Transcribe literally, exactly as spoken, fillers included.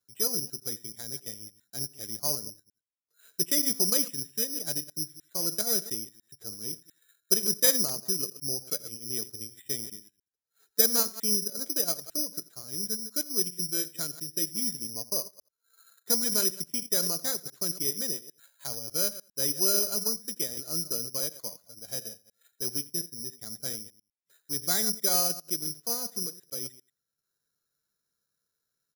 Jones replacing Hannah Kane and Kelly Holland. The change in formation certainly added some solidarity to Cymru, but it was Denmark who looked more threatening in the opening exchanges. Denmark seemed a little bit out of sorts at times and couldn't really convert chances they'd usually mop up. Cymru managed to keep Denmark out for twenty-eight minutes, however, they were once again undone by a cross and a header, their weakness in this campaign, with vanguards given far too much space